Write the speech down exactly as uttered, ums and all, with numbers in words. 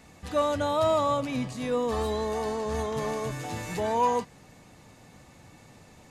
この道を僕